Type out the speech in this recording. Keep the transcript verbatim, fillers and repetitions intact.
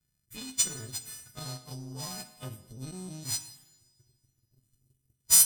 features uh, a lot of blues